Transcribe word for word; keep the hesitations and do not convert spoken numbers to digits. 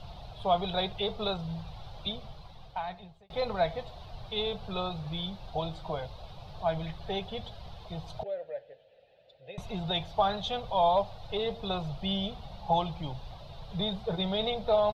So I will write a plus b, and in second bracket a plus b whole square. I will take it in square bracket. This is the expansion of a plus b whole cube. These remaining terms